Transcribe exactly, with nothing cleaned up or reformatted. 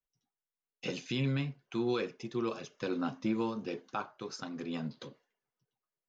El filme tuvo el título alternativo de Pacto Sangriento.